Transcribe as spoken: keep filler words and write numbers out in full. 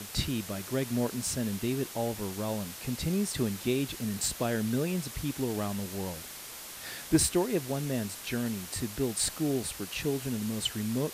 Tea by Greg Mortensen and David Oliver Rowland continues to engage and inspire millions of people around the world. The story of one man's journey to build schools for children in the most remote